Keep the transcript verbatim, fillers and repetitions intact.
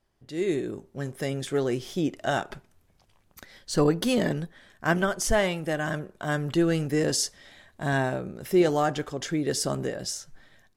do when things really heat up. So again, I'm not saying that I'm I'm doing this um, theological treatise on this.